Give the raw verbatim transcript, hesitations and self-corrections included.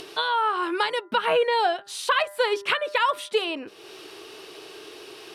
Oh, meine Beine! Scheiße, ich kann nicht aufstehen!